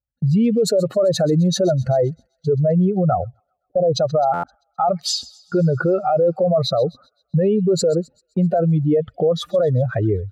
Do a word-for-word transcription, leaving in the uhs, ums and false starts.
जि बोसोर फरायसालिनि सोलोंथाइ जोबनायनि उनाव फरायसाफ्रा आर्टस, गोनोखो आरो कमार्सआव नै बोसोर इन्टारमिडिएट कर्स फरायनो हायो।